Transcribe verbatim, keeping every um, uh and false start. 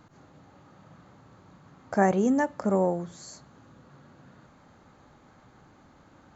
карина кроус